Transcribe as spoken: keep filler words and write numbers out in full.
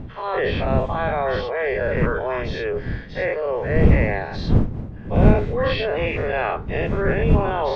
Five hours later, we're going to take a big ass. But unfortunately for them, and for anyone else